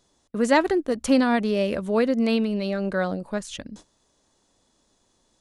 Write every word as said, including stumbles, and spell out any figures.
It was evident that Thénardier avoided naming the young girl in question.